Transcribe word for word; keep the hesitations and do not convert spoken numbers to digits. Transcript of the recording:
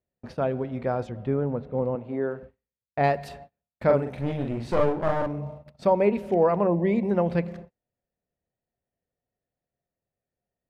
I'm excited what you guys are doing, what's going on here at Covenant Community. So um, Psalm eighty-four, I'm going to read and then I'll take